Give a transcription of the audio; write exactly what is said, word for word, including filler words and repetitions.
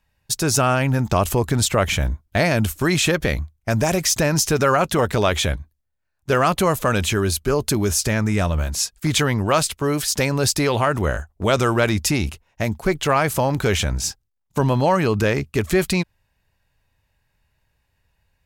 design and thoughtful construction, and free shipping, and that extends to their outdoor collection. Their outdoor furniture is built to withstand the elements, featuring rust-proof stainless steel hardware, weather-ready teak, and quick-dry foam cushions. For Memorial Day, get fifteen